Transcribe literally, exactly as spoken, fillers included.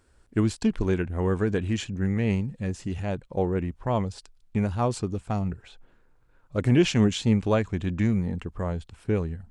It was stipulated, however, that he should remain, as he had already promised, in the house of the founders, a condition which seemed likely to doom the enterprise to failure.